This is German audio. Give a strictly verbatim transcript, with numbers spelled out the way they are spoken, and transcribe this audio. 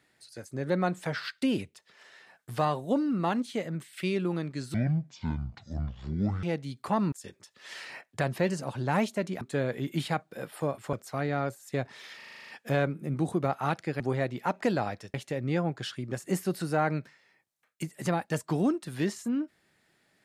zu setzen. Denn wenn man versteht, warum manche Empfehlungen gesund sind und woher die kommen sind, dann fällt es auch leichter, die. Ich habe vor, vor zwei Jahren ja ähm, ein Buch über artgerecht, woher die abgeleitet, gerechte Ernährung geschrieben. Das ist sozusagen das Grundwissen